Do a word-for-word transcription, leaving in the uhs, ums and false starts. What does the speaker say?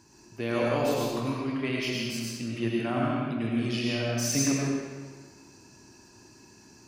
There are also congregations in Vietnam, Indonesia, Singapore,